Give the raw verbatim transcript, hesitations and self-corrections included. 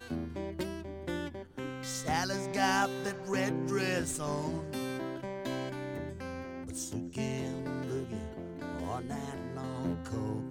Sally's got that red dress on, but Sue can boogie all night long cold.